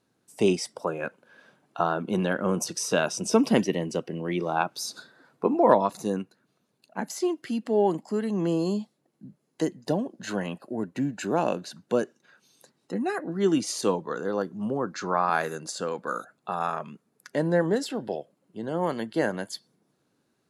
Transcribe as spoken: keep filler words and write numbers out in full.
face plant um, in their own success. And sometimes it ends up in relapse. But more often, I've seen people, including me, that don't drink or do drugs, but they're not really sober. They're like more dry than sober. Um, and they're miserable, you know? And again, that's